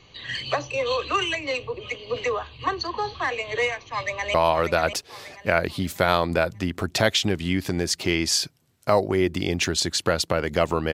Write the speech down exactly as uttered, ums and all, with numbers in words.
Parce que or that uh, he found that the protection of youth in this case outweighed the interests expressed by the government.